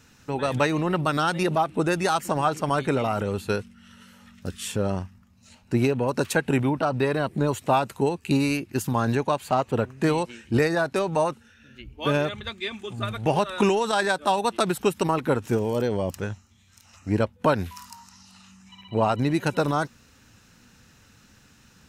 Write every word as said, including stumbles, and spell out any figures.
होगा भाई, उन्होंने बना दिया, बाप को दे दिया, आप संभाल संभाल के लड़ा रहे हो उसे। अच्छा, तो ये बहुत अच्छा ट्रिब्यूट आप दे रहे हैं अपने उस्ताद को कि इस मांझे को आप साथ रखते हो, ले जाते हो, बहुत बहुत, बहुत क्लोज आ जाता होगा तब इसको इस्तेमाल करते हो। अरे वाह पे वीरप्पन, वो आदमी भी खतरनाक